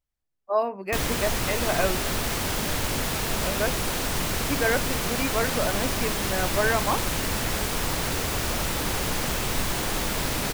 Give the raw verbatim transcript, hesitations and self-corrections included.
اه بجد كانت حلوة قوي. بس انتي جربتي تزوري برضو اماكن برا مصر؟